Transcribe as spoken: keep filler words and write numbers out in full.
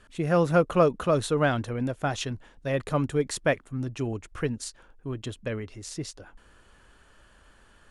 She held her cloak close around her in the fashion they had come to expect from the George Prince who had just buried his sister.